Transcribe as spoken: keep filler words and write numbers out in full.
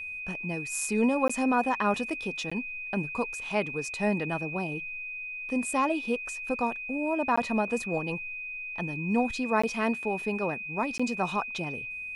But no sooner was her mother out of the kitchen, and the cook's head was turned another way, than Sally Hicks forgot all about her mother's warning, and the naughty right-hand forefinger went right into the hot jelly.